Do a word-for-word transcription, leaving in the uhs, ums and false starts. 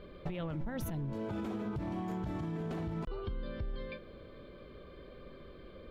feel in person.